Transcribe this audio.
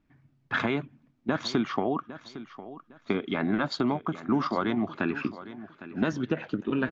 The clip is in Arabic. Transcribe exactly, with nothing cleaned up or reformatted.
تخيل، نفس الشعور، في يعني نفس الموقف له شعورين مختلفين. الناس بتحكي بتقول لك